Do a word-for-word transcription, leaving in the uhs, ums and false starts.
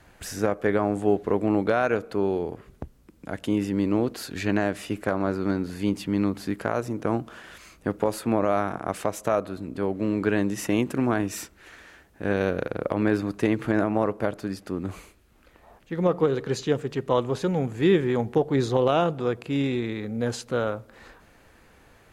precisar pegar um voo para algum lugar, eu estou a quinze minutos, Geneve fica a mais ou menos vinte minutos de casa, então eu posso morar afastado de algum grande centro, mas é, ao mesmo tempo eu ainda moro perto de tudo. Diga uma coisa, Cristian Fittipaldi, você não vive um pouco isolado aqui nesta